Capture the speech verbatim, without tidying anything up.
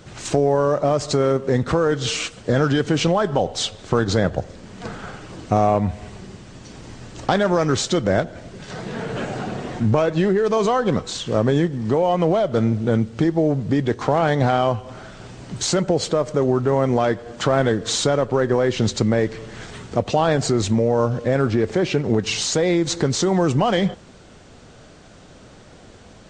for us to encourage energy-efficient light bulbs, for example. Um, I never understood that. But you hear those arguments. I mean, you go on the web and, and people will be decrying how simple stuff that we're doing, like trying to set up regulations to make appliances more energy efficient, which saves consumers money,